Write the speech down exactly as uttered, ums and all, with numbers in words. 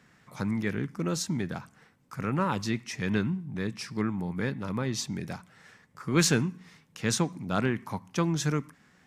관계를 끊었습니다. 그러나 아직 죄는 내 죽을 몸에 남아 있습니다. 그것은 계속 나를 걱정스럽게